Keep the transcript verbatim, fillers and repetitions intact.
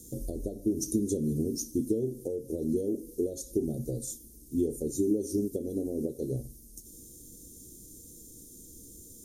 Al cap d'uns quinze minuts, piqueu o ratlleu les tomates i afegiu-les juntament amb el bacallà.